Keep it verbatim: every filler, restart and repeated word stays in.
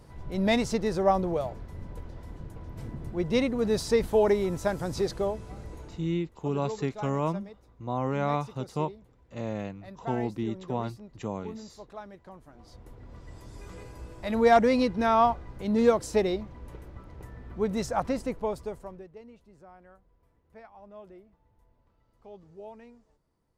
in many cities around the world. We did it with the C forty in San Francisco, T. Kulasekaram, Maria Hertog, and Kobe Tuan Joyce. And we are doing it now in New York City with this artistic poster from the Danish designer Per Arnoldi called Warning